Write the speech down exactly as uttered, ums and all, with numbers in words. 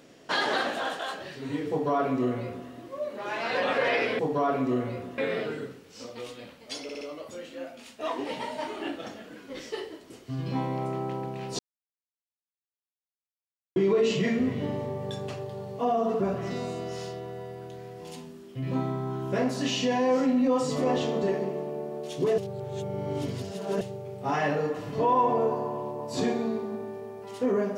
The beautiful bride and groom. Beautiful bride and groom. I'm not finished yet. We wish you all the best. Thanks for sharing your special day with us. I look forward to the rest.